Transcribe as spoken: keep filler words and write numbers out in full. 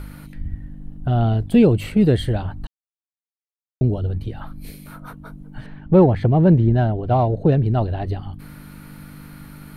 呃，最有趣的是啊，中国的问题啊，问我什么问题呢？我到会员频道给大家讲啊。